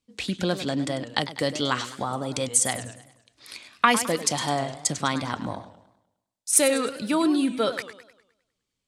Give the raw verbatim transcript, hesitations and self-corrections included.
people of London a good laugh while they did so. I spoke to her to find out more. So, your new book,